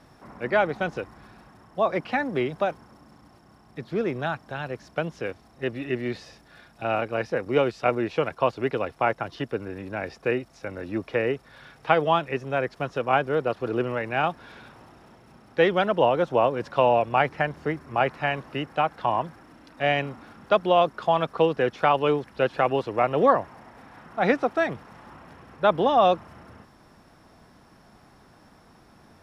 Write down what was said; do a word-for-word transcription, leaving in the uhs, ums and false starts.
They're gotta be expensive. Well, it can be, but it's really not that expensive. If you, if you uh, like I said, we always have shown that Costa Rica is like five times cheaper than the United States and the U K. Taiwan isn't that expensive either. That's where they're living right now. They run a blog as well. It's called my tan feet dot com, and the blog chronicles their travels, their travels around the world. Now, here's the thing. That blog